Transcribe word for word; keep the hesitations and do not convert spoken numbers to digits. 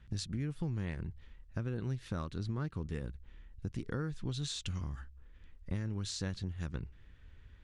This beautiful man evidently felt, as Michael did, that the earth was a star, and was set in heaven.